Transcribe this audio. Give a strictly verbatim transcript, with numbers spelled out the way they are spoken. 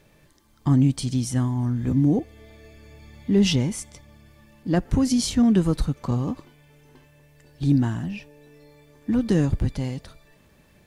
en utilisant le mot, le geste, la position de votre corps, l'image, l'odeur peut-être,